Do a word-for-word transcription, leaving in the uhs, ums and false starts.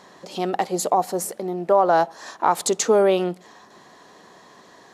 him at his office in Ndola after touring